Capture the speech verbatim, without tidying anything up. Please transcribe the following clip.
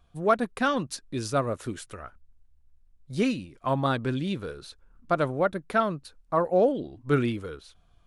Of what account is Zarathustra? Ye are my believers, but of what account are all believers?